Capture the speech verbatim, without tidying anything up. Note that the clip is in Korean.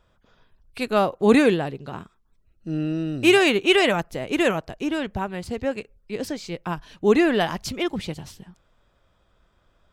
그러니까 월요일 날인가. 음. 일요일 일요일에 왔지. 일요일 왔다. 일요일 밤에 새벽에 여섯 시에 아 월요일 날 아침 일곱 시에 잤어요.